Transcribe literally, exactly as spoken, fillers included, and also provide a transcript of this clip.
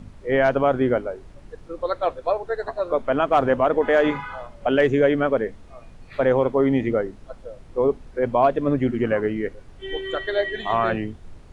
ਇਹ ਐਤਵਾਰ ਦੀ ਗੱਲ ਆ ਜੀ। ਪਹਿਲਾਂ ਘਰ ਦੇ ਬਾਹਰ ਕੁੱਟਿਆ ਕਿੱਥੇ? ਪਹਿਲਾਂ ਘਰ ਦੇ ਬਾਹਰ ਕੁੱਟਿਆ ਜੀ, ਇਕੱਲਾ ਹੀ ਸੀਗਾ ਜੀ ਮੈਂ ਘਰੇ, ਘਰੇ ਹੋਰ ਕੋਈ ਨਹੀਂ ਸੀਗਾ ਜੀ। ਤੇ ਬਾਅਦ ਚ ਮੈਨੂੰ ਜੀਟੂ ਚ ਲੈ ਗਈ ਇਹ ਚੱਕ ਕੇ ਲੈ ਗਈ। ਹਾਂ ਜੀ।